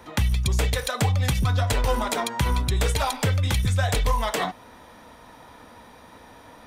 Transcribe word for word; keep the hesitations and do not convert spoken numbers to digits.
You say get a good lynch, my job, no matter. You stamp your feet, it's like the grown a crap.